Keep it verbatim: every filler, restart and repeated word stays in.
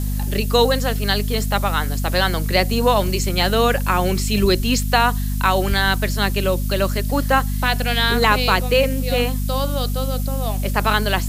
Rick Owens al final, ¿quién está pagando? Está pagando a un creativo, a un diseñador, a un siluetista, a una persona que lo, que lo ejecuta, patronaje, la patente, todo, todo, todo. Está pagando las